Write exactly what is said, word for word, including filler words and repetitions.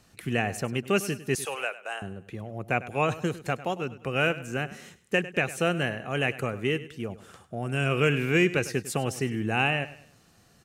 Mais toi, c'était sur le banc, là, puis on t'apporte une preuve disant telle personne a la COVID, puis on, on a un relevé parce que de son cellulaire.